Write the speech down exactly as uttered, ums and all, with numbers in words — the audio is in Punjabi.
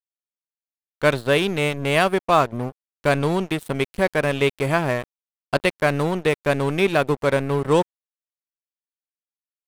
ਕਰਜ਼ਈ ਨੇ ਨਿਆਂ ਵਿਭਾਗ ਨੂੰ ਕਾਨੂੰਨ ਦੀ ਸਮੀਖਿਆ ਕਰਨ ਲਈ ਕਿਹਾ ਹੈ ਅਤੇ ਕਾਨੂੰਨ ਦੇ ਕਾਨੂੰਨੀ ਲਾਗੂਕਰਨ ਨੂੰ ਰੋਕ